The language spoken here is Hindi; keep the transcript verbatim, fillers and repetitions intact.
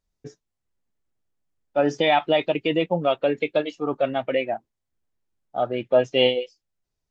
कल से अप्लाई करके देखूंगा, कल से कल ही शुरू करना पड़ेगा। अभी कल से